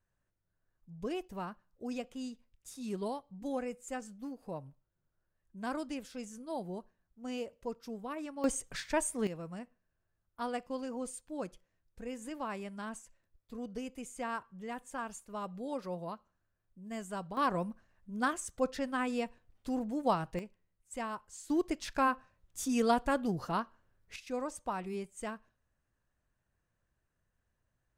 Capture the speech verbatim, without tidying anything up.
Битва, у якій тіло бореться з духом. Народившись знову, ми почуваємось щасливими, але коли Господь призиває нас трудитися для Царства Божого, незабаром нас починає турбувати ця сутичка тіла та духа, що розпалюється